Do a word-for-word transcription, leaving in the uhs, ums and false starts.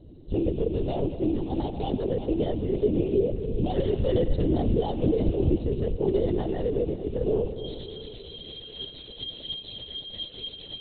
ವಿಶೇಷ ಪೂಜೆಯನ್ನು ನೆರವೇರಿಸಿದರು.